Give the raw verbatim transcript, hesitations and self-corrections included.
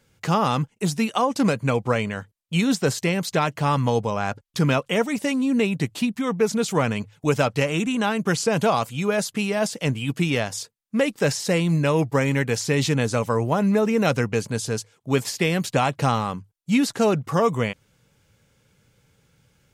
Com is the ultimate no-brainer. Use the Stamps dot com mobile app to mail everything you need to keep your business running with up to eighty-nine percent off U S P S and U P S. Make the same no-brainer decision as over one million other businesses with Stamps dot com. Use code PROGRAM.